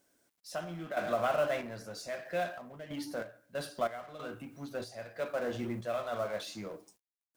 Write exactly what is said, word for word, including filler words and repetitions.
S'ha millorat la barra d'eines de cerca amb una llista desplegable de tipus de cerca per agilitzar la navegació.